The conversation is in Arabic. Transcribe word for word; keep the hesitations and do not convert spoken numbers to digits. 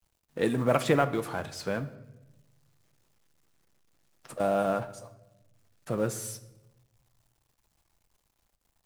اللي ما بيعرفش يلعب بيقف حارس، فاهم؟ ف... فبس.